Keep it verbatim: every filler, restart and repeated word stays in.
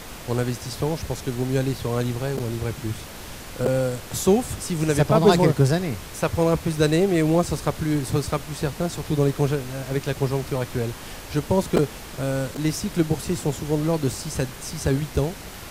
en investissement, je pense qu'il vaut mieux aller sur un livret ou un livret plus. Euh, sauf si vous n'avez pas besoin. Ça prendra quelques années. Ça prendra plus d'années, mais au moins ça sera plus, ça sera plus certain, surtout dans les congé- avec la conjoncture actuelle. Je pense que euh, les cycles boursiers sont souvent de l'ordre de six à huit ans.